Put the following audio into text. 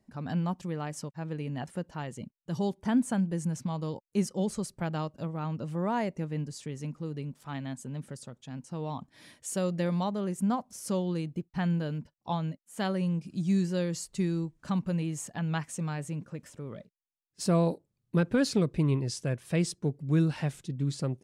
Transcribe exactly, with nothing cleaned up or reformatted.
income and not rely so heavily in advertising. The whole Tencent business model is also spread out around a variety of industries, including finance and infrastructure and so on. So their model is not solely dependent on selling users to companies and maximizing click-through rate. So my personal opinion is that Facebook will have to do something